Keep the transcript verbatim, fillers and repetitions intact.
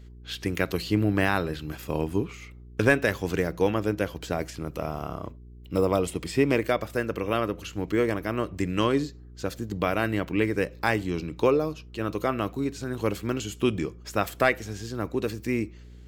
στην κατοχή μου με άλλες μεθόδους. Δεν τα έχω βρει ακόμα, δεν τα έχω ψάξει να τα, να τα βάλω στο πι σι. Μερικά από αυτά είναι τα προγράμματα που χρησιμοποιώ για να κάνω denoise σε αυτή την παράνοια που λέγεται Άγιος Νικόλαος και να το κάνω να ακούγεται σαν ηχογραφημένο σε στούντιο. Στα αυτάκια σας εσείς να ακούτε αυτή τη